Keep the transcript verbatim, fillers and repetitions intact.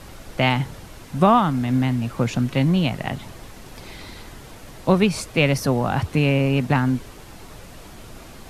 inte vara med människor som dränerar. Och visst är det så att det ibland